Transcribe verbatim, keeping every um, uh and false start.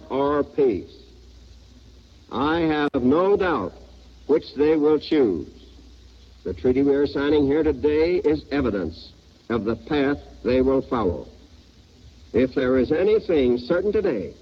or peace. I have no doubt which they will choose. The treaty we are signing here today is evidence of the path they will follow. If there is anything certain today,